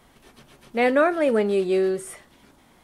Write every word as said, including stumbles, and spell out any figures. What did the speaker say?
Now normally when you use